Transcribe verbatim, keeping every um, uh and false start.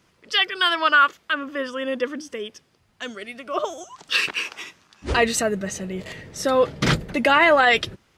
Checked another one off. I'm officially in a different state. I'm ready to go home. I just had the best idea. So the guy I like